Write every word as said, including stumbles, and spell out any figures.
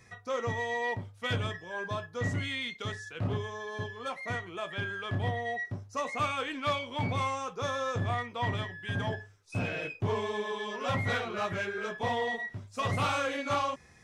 L'eau fait le branle-bas de suite, c'est pour leur faire laver le bon. Sans ça, ils n'auront pas de vin dans leur bidon. C'est pour leur faire laver le pont. Sans ça, ils n'auront